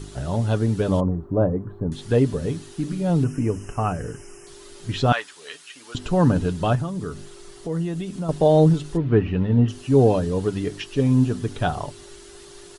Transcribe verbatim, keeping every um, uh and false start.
Well, having been on his legs since daybreak, he began to feel tired, besides which he was tormented by hunger, for he had eaten up all his provision in his joy over the exchange of the cow.